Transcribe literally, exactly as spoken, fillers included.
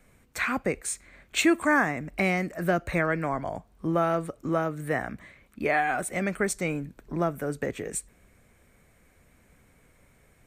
topics, true crime, and the paranormal. Love, love them. Yes, Em and Christine, love those bitches.